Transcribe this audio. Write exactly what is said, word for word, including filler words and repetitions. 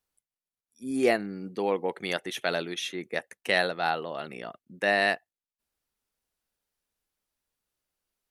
ilyen dolgok miatt is felelősséget kell vállalnia. De